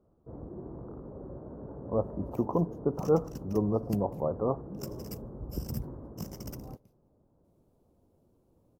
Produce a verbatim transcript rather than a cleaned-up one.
Was die Zukunft betrifft, wir müssen noch weiter.